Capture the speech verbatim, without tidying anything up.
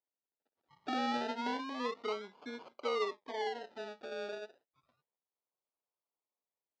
Don Hermano de Francisco de Paula Santander.